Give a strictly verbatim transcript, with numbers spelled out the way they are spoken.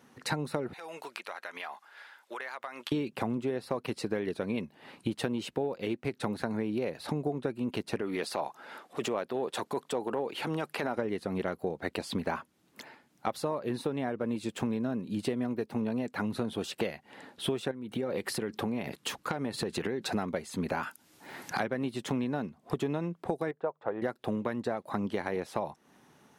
창설 회원국이기도 하다며 올해 하반기 경주에서 개최될 예정인 이천이십오 에이펙 정상회의의 성공적인 개최를 위해서 호주와도 적극적으로 협력해 나갈 예정이라고 밝혔습니다. 앞서 앤소니 알바니지 총리는 이재명 대통령의 당선 소식에 소셜미디어 X를 통해 축하 메시지를 전한 바 있습니다. 알바니지 총리는 호주는 포괄적 전략 동반자 관계 하에서